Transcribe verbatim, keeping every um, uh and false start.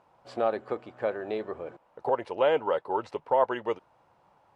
It's not a cookie-cutter neighborhood. According to land records, the property where the